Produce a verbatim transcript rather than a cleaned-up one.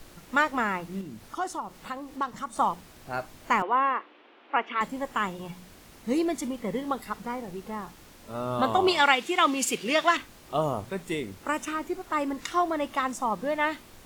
มากมายข้อสอบทั้งบังคับสอบครับแต่ว่าประชาธิปไตยไงเฮ้ยมันจะมีแต่เรื่องบังคับได้เหรอพี่ก้าวมันต้องมีอะไรที่เรามีสิทธิ์เลือกป่ะเออก็จริงประชาธิปไตยมันเข้ามาในการสอบด้วยนะ